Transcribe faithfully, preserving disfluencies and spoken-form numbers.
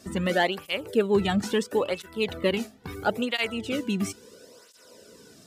जिम्मेदारी है कि वो यंगस्टर्स को एजुकेट करें। अपनी राय दीजिए। बीबीसी